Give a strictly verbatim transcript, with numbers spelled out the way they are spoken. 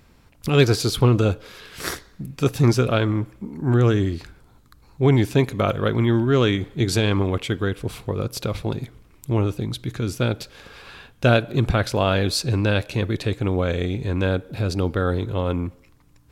I think that's just one of the the things that I'm really, when you think about it, right, when you really examine what you're grateful for, that's definitely one of the things, because that that impacts lives, and that can't be taken away, and that has no bearing on